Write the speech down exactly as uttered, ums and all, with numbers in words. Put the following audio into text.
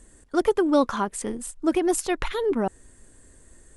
Look at the Wilcoxes. Look at Mister Pembroke.